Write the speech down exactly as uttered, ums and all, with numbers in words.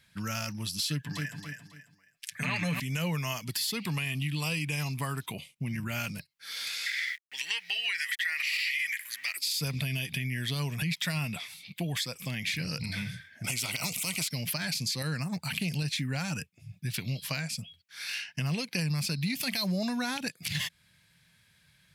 ride was the Superman. Superman. I don't know if you know or not, but the Superman, you lay down vertical when you're riding it. Well, the little boy that was trying to put me in it was about seventeen, eighteen years old, and he's trying to force that thing shut. Mm-hmm. And he's like, I don't think it's going to fasten, sir, and I don't, I can't let you ride it if it won't fasten. And I looked at him, I said, do you think I want to ride it?